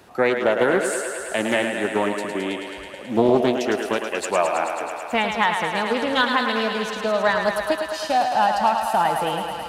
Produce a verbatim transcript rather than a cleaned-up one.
grade leathers, and then you're going to be molding to your foot as well after. Fantastic. Now, we do not have many of these to go around. Let's quick uh, talk sizing.